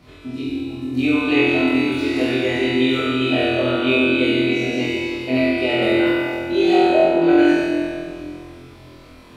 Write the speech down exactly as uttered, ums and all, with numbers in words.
जियो platform की दूसरी service जैसे जियो ई हेल्थ और जियो ई एजुकेशन से कनेक्ट किया जाएगा। ई हेल्थ आपको पता